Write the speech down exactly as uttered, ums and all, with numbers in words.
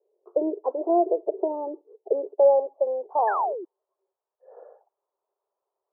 In, have you heard of the term inspiration pause?